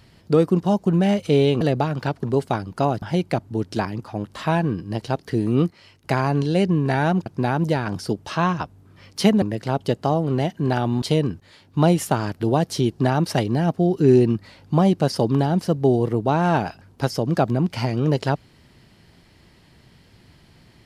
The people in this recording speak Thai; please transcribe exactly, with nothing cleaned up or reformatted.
โดยคุณพ่อคุณแม่เองอะไรบ้างครับคุณผู้ฟังก็ให้กับบุตรหลานของท่านนะครับถึงการเล่นน้ำกับน้ำอย่างสุภาพเช่นนะครับจะต้องแนะนำเช่นไม่สาดหรือว่าฉีดน้ำใส่หน้าผู้อื่นไม่ผสมน้ำสบู่หรือว่าผสมกับน้ำแข็งนะครับ